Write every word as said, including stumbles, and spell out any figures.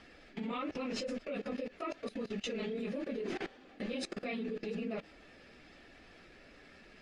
Ладно, ладно, сейчас откроем комплект карт, посмотрим, что на ней выпадет. Надеюсь, какая-нибудь легенда.